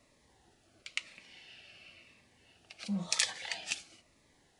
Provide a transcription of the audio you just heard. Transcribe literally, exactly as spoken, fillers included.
Oh, lovely.